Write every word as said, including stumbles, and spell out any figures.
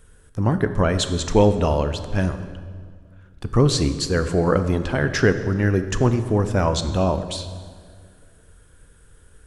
The market price was twelve dollars the pound. The proceeds, therefore, of the entire trip were nearly twenty-four thousand dollars.